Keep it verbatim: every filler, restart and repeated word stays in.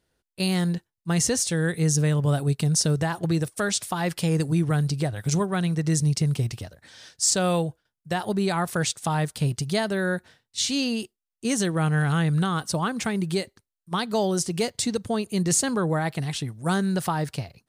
And my sister is available that weekend. So that will be the first five K that we run together because we're running the Disney ten K together. So that will be our first five K together. She is a runner. I am not. So I'm trying to get, my goal is to get to the point in December where I can actually run the five K.